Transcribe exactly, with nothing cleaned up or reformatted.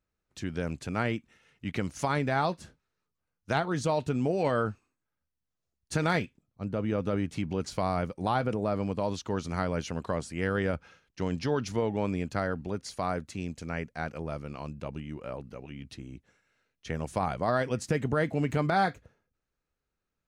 to them tonight. You can find out that result and more tonight on W L W T Blitz five, live at eleven with all the scores and highlights from across the area. Join George Vogel and the entire Blitz five team tonight at eleven on W L W T Channel five. All right, let's take a break. When we come back,